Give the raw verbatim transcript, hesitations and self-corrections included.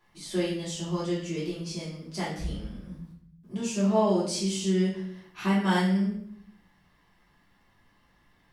所以那时候就决定先暂停。那时候其实还蛮